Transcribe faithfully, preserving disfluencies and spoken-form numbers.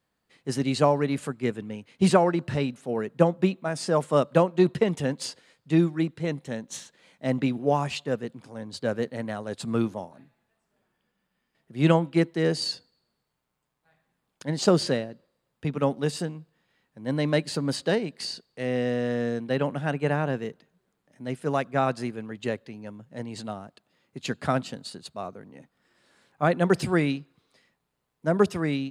is that He's already forgiven me. He's already paid for it. Don't beat myself up. Don't do penance. Do repentance and be washed of it and cleansed of it. And now let's move on. If you don't get this, and it's so sad, people don't listen, and then they make some mistakes, and they don't know how to get out of it. And they feel like God's even rejecting them, and He's not. It's your conscience that's bothering you. All right, number three. Number three,